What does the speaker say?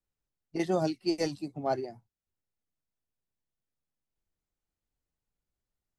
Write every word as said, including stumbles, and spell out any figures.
ये जो हल्की हल्की खुमारियां।